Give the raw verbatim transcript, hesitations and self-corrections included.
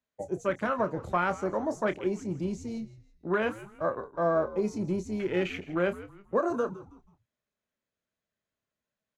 It's like kind of like a classic, almost like A C D C riff, or, or A C D C-ish riff. What are the